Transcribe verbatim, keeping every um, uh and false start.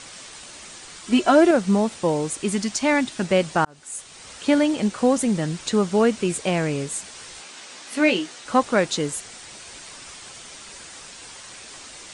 The odor of mothballs is a deterrent for bed bugs, killing and causing them to avoid these areas. three. Cockroaches.